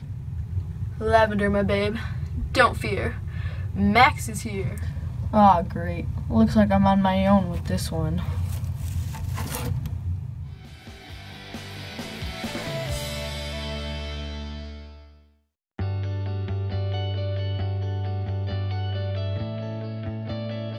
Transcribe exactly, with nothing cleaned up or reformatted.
Lavender, my babe. Don't fear. Max is here. Ah, great. Looks like I'm on my own with this one.